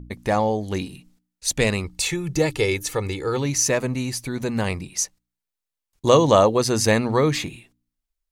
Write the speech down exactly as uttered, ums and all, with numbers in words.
McDowell Lee, spanning two decades from the early seventies through the nineties. Lola was a Zen Roshi.